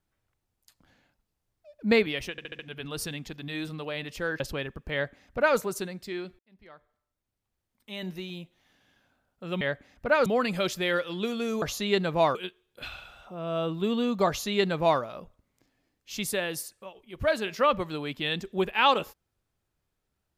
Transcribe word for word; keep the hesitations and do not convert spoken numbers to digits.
maybe I shouldn't have been listening to the news on the way into church. Best way to prepare. But I was listening to N P R. And the, the but I was morning host there, Lulu Garcia Navarro. Uh, Lulu Garcia Navarro. She says, "Oh, you President Trump over the weekend without a